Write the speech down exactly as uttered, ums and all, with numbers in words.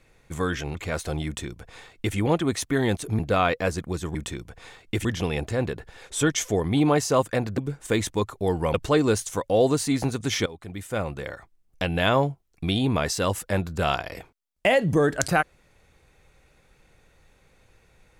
version cast on YouTube. If you want to experience Die as it was a YouTube, if originally intended, search for Me, Myself, and Dub, Facebook, or Rumble. The playlists for all the seasons of the show can be found there. And now, Me, Myself, and Die. Edbert attacked...